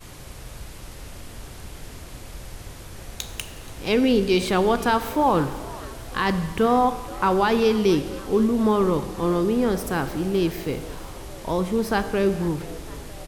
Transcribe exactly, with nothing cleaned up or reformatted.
Erin Ìjẹ̀ṣà Waterfall, Àdó Àwáyé Lake, Olúmọ Rock, Ọ̀rànmíyàn Staff, Ilé-Ifẹ̀, Ọ̀ṣun Sacred Grove.